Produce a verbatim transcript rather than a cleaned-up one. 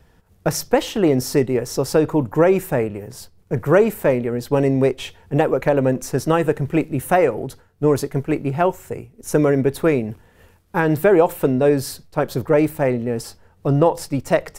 Especially insidious are so-called grey failures. A grey failure is one in which a network element has neither completely failed nor is it completely healthy. It's somewhere in between. And very often those types of grey failures are not detected